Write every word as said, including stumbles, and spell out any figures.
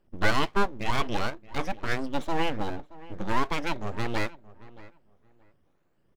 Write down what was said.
দয়াকক বিয়া দিয়া আজি পাঁচ বছৰেই হ'ল। ঘৰত আজি বহামা